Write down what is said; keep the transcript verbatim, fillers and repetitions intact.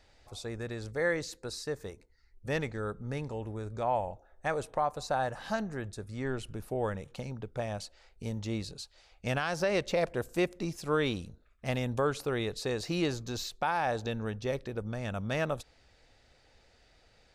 prophecy that is very specific, vinegar mingled with gall. That was prophesied hundreds of years before, and it came to pass in Jesus. In Isaiah chapter fifty-three and in verse three, it says, He is despised and rejected of man, a man of